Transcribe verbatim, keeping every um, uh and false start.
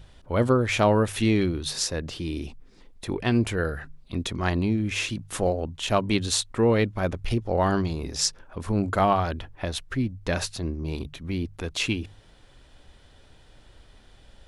"Whoever shall refuse," said he, "to enter into my new sheepfold shall be destroyed by the papal armies, of whom God has predestined me to be the chief."